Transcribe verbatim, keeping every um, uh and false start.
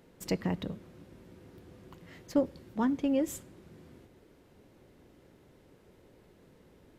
staccato. So one thing is